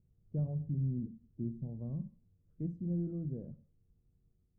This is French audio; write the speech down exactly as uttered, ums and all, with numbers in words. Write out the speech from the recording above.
quarante-huit mille deux cent vingt Fraissinet-de-Lozère